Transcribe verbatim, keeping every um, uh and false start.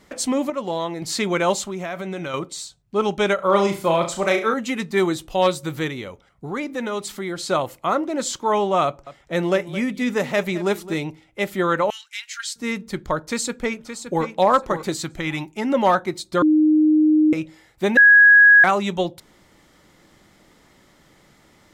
Let's move it along and see what else we have in the notes. Little bit of early thoughts. What I urge you to do is pause the video. Read the notes for yourself. I'm going to scroll up and let you do the heavy lifting if you're at all interested to participate or are participating in the markets during the day. Then valuable